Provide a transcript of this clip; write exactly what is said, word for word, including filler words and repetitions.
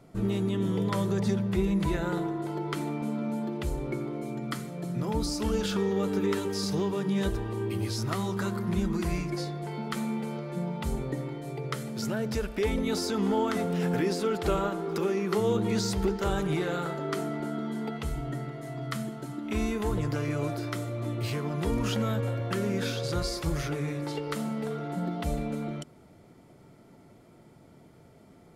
Мне немного терпения, но услышал в ответ слова «нет» и не знал, как мне быть. Знай терпение, сын мой, результат твоего испытания, и его не дают, его нужно лишь заслужить.